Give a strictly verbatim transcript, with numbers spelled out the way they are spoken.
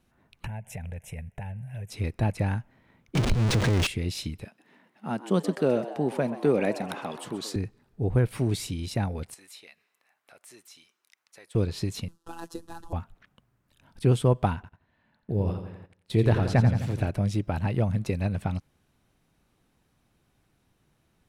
他讲的简单，而且大家一听就可以学习的啊。做这个部分对我来讲的好处是，我会复习一下我之前的自己在做的事情，把它简单化，就是说把我觉得好像很复杂的东西，把它用很简单的方式。